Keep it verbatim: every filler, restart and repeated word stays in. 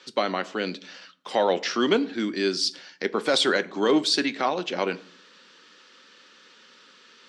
by my friend Carl Trueman, who is a professor at Grove City College out in